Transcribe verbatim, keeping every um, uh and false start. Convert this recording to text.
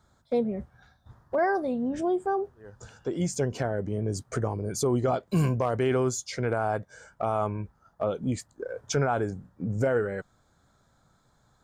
Same here. Where are they usually from? The Eastern Caribbean is predominant. So we got Barbados, Trinidad. Um, uh, Trinidad is very rare.